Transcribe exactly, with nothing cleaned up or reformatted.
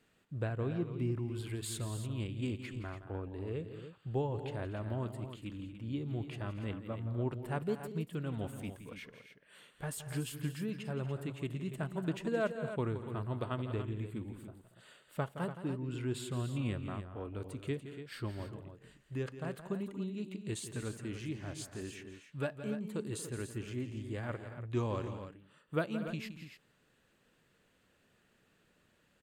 برای بروز رسانی یک مقاله با کلمات کلیدی مکمل و مرتبط میتونه مفید باشه. پس جستجوی کلمات کلیدی تنها به چه درد میخوره؟ تنها به همین دلیلی که گفتم. فقط بروز رسانی مقالاتی که شما دارید. دقت کنید این یک استراتژی هستش و این تا استراتژی دیگر دارید و این پیش